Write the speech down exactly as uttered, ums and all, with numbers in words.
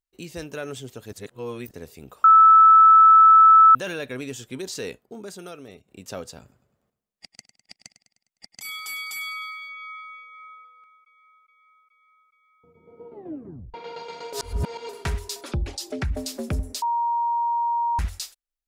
y centrarnos en nuestro G T COVID treinta y cinco. Dale like al vídeo y suscribirse. Un beso enorme y chao chao.